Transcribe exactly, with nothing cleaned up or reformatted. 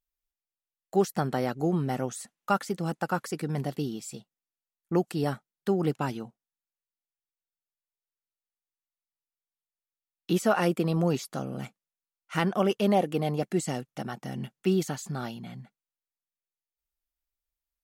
Kustantaja Gummerus kaksituhattakaksikymmentäviisi. Lukija Tuuli Paju. Isoäitini muistolle. Hän oli energinen ja pysäyttämätön, viisas nainen.